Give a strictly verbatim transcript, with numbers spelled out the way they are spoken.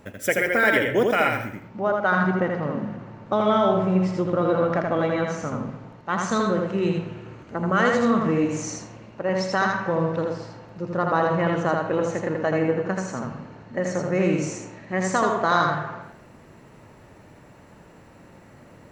Secretária, boa tarde. Boa tarde, Petrônio. Olá, ouvintes do programa Catolé em Ação. Passando aqui para mais uma vez prestar contas do trabalho realizado pela Secretaria de Educação. Dessa vez, ressaltar